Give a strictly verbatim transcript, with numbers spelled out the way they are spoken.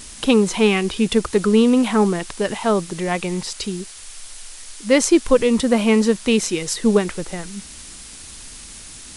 King's hand he took the gleaming helmet that held the dragon's teeth. This he put into the hands of Theseus, who went with him.